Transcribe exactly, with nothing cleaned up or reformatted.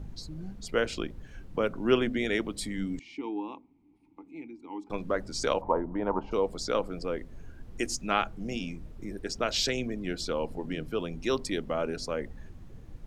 especially, but really being able to show up. Again, it always comes back to self, like being able to show up for self, and it's like, it's not me. It's not shaming yourself or being feeling guilty about it. It's like,